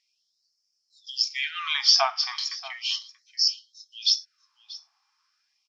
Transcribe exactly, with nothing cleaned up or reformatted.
It's the only such institution.